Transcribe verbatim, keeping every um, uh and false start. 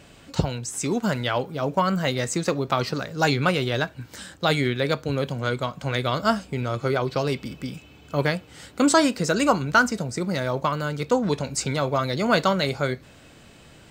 同小朋友有關係嘅消息會爆出嚟，例如乜嘢嘢呢？例如你嘅伴侶同佢講，同你講啊，原來佢有咗你 B B，OK？ 咁所以其實呢個唔單止同小朋友有關啦，亦都會同錢有關嘅，因為當你去